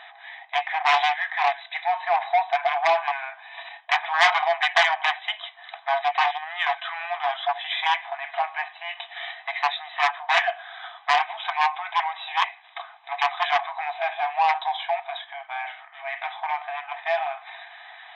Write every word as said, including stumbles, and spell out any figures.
Et que bah, j'ai vu que typiquement tu sais, en France, t'as pas le droit de. T'as plus le droit de vendre des pailles en plastique. Mais aux États-Unis, euh, tout le monde euh, s'en fichait, prenait plein de plastique et que ça finissait à la poubelle. Bah, du coup, ça m'a un peu démotivé. Donc après, j'ai un peu commencé à faire moins attention parce que bah, je, je voyais pas trop l'intérêt de le faire.